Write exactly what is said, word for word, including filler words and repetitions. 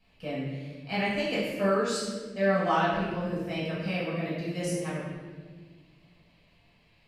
And and I think at first, there are a lot of people who think, "Okay, we're gonna do this and have a"